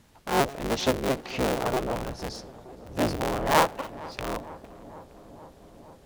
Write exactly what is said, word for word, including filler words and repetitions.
Uh, and this should be a Q. I don't know. Is this visible or not? So